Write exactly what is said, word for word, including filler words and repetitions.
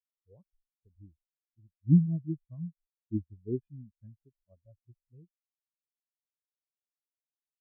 What? Said he. Is it you, my dear son, whose devotion and friendship are thus displayed?